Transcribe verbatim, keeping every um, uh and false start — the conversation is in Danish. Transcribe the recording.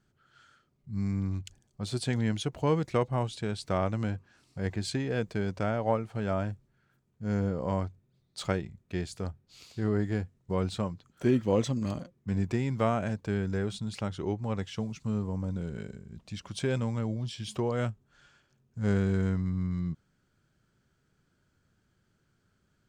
Mm, og så tænkte vi, jamen så prøver vi Clubhouse til at starte med, og jeg kan se, at øh, der er Rolf og jeg, øh, og tre gæster. Det er jo ikke voldsomt. Det er ikke voldsomt, nej. Men ideen var at øh, lave sådan en slags åben redaktionsmøde, hvor man øh, diskuterer nogle af ugens historier. Øh,